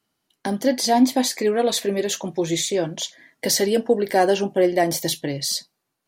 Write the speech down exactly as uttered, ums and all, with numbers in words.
Amb tretze anys va escriure les primeres composicions, que serien publicades un parell d'anys després.